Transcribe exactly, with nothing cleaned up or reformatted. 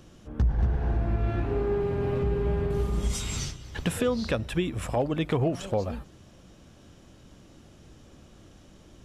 De film kent twee vrouwelijke hoofdrollen.